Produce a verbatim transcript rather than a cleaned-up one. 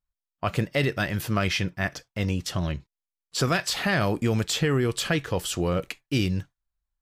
I can edit that information at any time. So that's how your material takeoffs work in